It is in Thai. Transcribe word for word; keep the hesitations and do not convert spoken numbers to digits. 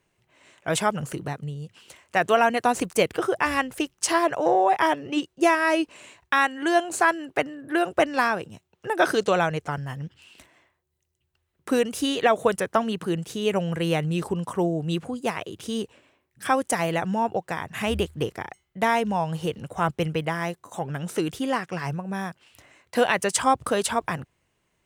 เราชอบหนังสือแบบนี้แต่ตัวเราเนี่ยตอนสิบเจ็ดก็คืออ่านฟิกชันโอ้ยอ่านนิยายอ่านเรื่องสั้นเป็นเรื่องเป็นราวอย่างเงี้ยนั่นก็คือตัวเราในตอนนั้นพื้นที่เราควรจะต้องมีพื้นที่โรงเรียนมีคุณครูมีผู้ใหญ่ที่เข้าใจและมอบโอกาสให้เด็กๆอ่ะได้มองเห็นความเป็นไปได้ของหนังสือที่หลากหลายมากๆเธออาจจะชอบเคยชอบอ่าน